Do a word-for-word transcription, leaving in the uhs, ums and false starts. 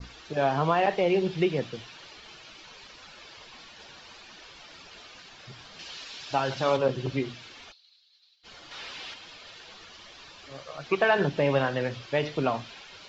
हमारे यहाँ तहरी कुचली कहते हैं। दाल चावल और खिचड़ी कितना टाइम लगता है बनाने में वेज पुलाव?